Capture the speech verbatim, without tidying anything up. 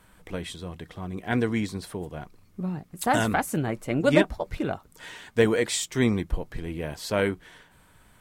populations are declining and the reasons for that. Right. It sounds um, fascinating. Were yeah. they popular? They were extremely popular, yes. Yeah. So